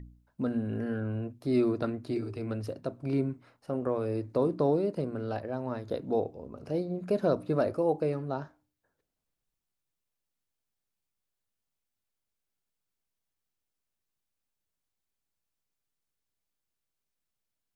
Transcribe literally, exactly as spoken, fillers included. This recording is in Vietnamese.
Mình, ừm, chiều tầm chiều thì mình sẽ tập gym, xong rồi tối tối thì mình lại ra ngoài chạy bộ. Bạn thấy kết hợp như vậy có ok không ta?